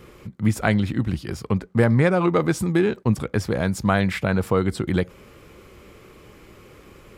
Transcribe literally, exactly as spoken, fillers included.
wie es eigentlich üblich ist. Und wer mehr darüber wissen will, unsere S W R eins Meilensteine-Folge zu Elektro